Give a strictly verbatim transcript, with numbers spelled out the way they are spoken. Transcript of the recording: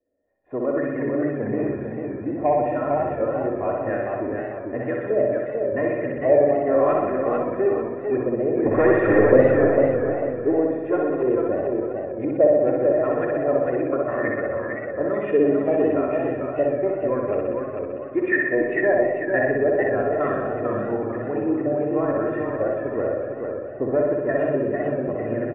Celebrity News and News. You call the shots, host your podcast, and guess what? Now you can tag on your audience on too with the name of Christ. It works just the way it's at. You tell them how much you want to pay for content, and they'll show you how to do it. And get your code. Get your code today at progressive dot com. Over twenty million drivers in Progressive. Progressive Casualty Insurance Company.